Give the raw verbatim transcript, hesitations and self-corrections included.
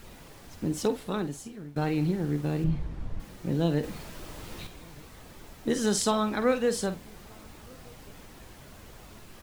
It's been so fun to see everybody and hear everybody. We love it. This is a song, I wrote this a